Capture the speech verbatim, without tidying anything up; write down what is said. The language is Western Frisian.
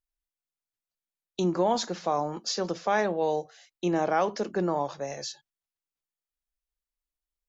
Yn gânsgefallen sil de firewall yn in router genôch wêze.